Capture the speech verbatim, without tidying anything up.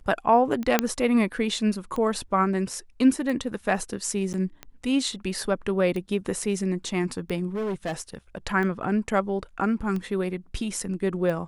But all the devastating accretions of correspondence incident to the festive season, these should be swept away to give the season a chance of being really festive, a time of untroubled, unpunctuated peace and goodwill,